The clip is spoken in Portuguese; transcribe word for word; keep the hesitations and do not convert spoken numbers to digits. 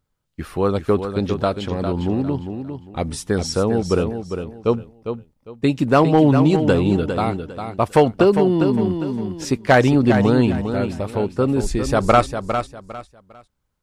que for naquele outro candidato chamado nulo, nulo, abstenção ou branco. Então, tem que dar uma unida ainda, tá? Tá faltando um, esse carinho de mãe, tá? Tá faltando esse, esse abraço, esse abraço, esse abraço.